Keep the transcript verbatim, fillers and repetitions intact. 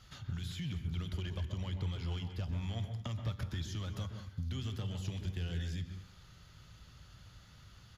Le sud de notre département étant majoritairement impacté. Ce matin, deux interventions ont été réalisées